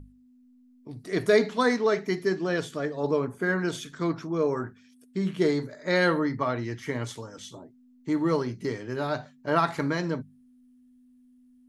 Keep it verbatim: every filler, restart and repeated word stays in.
if they played like they did last night, although in fairness to Coach Willard, he gave everybody a chance last night. He really did. And I and I commend them